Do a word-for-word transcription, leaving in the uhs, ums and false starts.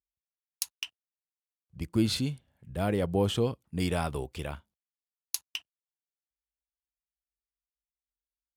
Thikũ ici ndarĩa mboco nĩ irathũkĩra.